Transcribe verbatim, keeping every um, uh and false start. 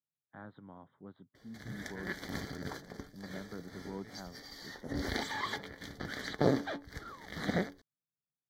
Asimov was a P G Wodehouse and a member of the Wodehouse Society.